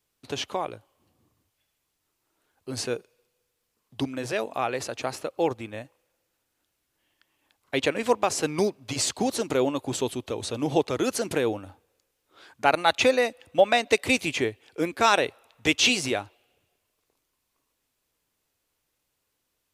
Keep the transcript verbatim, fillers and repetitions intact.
altă școală. Însă Dumnezeu a ales această ordine. Aici nu e vorba să nu discuți împreună cu soțul tău, să nu hotărâți împreună. Dar în acele momente critice în care decizia